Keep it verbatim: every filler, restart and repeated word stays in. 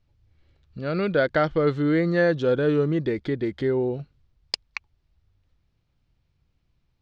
Nyɔnu ɖeka ƒe viwoe nye dzɔɖeyomi ɖekɛɖekɛwo.